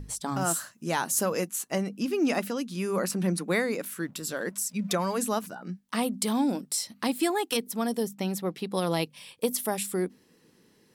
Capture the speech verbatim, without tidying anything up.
stance. Ugh, yeah. So it's, and even you, I feel like you are sometimes wary of fruit desserts. You don't always love them. I don't. I feel like it's one of those things where people are like, it's fresh fruit.